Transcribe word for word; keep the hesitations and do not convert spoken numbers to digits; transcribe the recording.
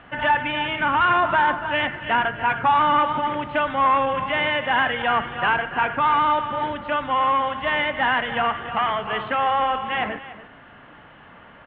جبین ها بسته در تکا پوچ و موج دریا، در تکا پوچ و موج دریا تازه شد نه